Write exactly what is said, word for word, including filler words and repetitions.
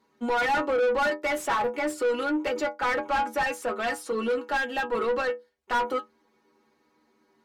मळ्या बरोबर ते सारखे सोलून त्याचे काढपाक जाय, सगळे सोलून काढल्या बरोबर तातूंत